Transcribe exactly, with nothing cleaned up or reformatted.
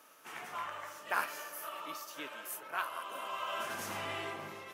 Das ist hier die Frage.